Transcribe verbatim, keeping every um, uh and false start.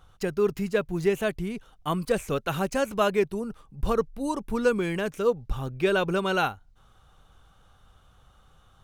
चतुर्थीच्या पूजेसाठी आमच्या स्वतःच्याच बागेतून भरपूर फुलं मिळण्याचं भाग्य लाभलं मला.